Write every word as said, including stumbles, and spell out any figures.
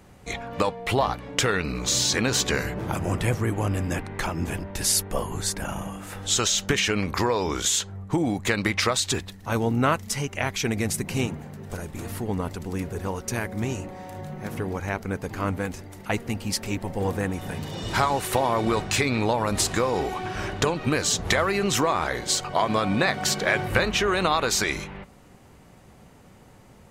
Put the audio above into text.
The plot turns sinister. I want everyone in that convent disposed of. Suspicion grows. Who can be trusted? I will not take action against the king, but I'd be a fool not to believe that he'll attack me. After what happened at the convent, I think he's capable of anything. How far will King Lawrence go? Don't miss Darien's Rise on the next Adventure in Odyssey.